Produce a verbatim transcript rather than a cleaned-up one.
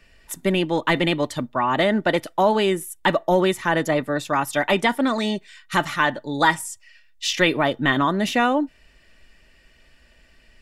it's been able, I've been able to broaden, but it's always, I've always had a diverse roster. I definitely have had less straight white men on the show.